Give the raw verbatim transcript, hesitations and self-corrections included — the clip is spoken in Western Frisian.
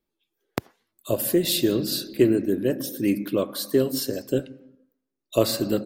Offisjals kinne de wedstriidklok stilsette as se dat